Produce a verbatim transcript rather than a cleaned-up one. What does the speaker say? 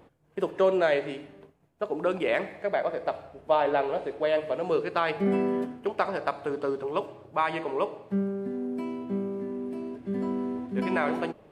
Kỹ thuật trên này thì nó cũng đơn giản, các bạn có thể tập một vài lần nó sẽ quen và nó mượt cái tay. Chúng ta có thể tập từ từ từng lúc, ba giây cùng lúc. Rồi cái nào chúng ta